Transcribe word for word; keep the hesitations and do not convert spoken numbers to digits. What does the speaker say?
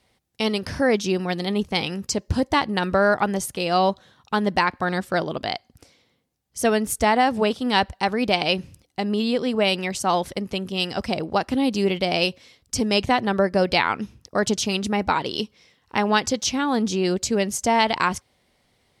and encourage you more than anything to put that number on the scale on the back burner for a little bit. So instead of waking up every day, immediately weighing yourself and thinking, okay, what can I do today to make that number go down or to change my body? I want to challenge you to instead ask,